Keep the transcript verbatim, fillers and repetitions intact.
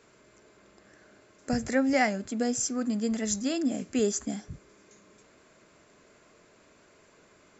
поздравляю у тебя сегодня день рождения песня